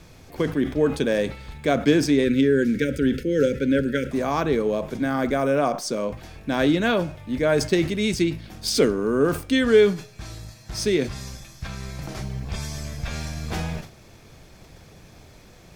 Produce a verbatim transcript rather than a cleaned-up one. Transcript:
Quick report today. Got busy in here and got the report up and never got the audio up, but now I got it up. So now you know. You guys take it easy. Surf Guru. See ya.